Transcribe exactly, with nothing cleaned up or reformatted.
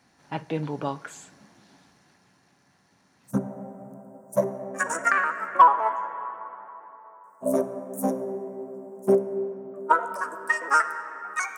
at Bimbo Box.